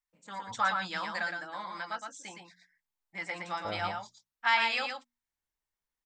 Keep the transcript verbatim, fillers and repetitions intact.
Tinha um, tinha um avião grandão, um negócio assim. Desenho de um avião. Aí eu